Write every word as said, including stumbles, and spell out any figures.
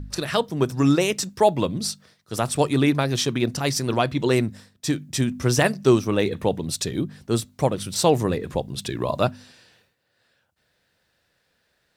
It's going to help them with related problems, because that's what your lead magnet should be, enticing the right people in to, to present those related problems to, those products would solve related problems to, rather.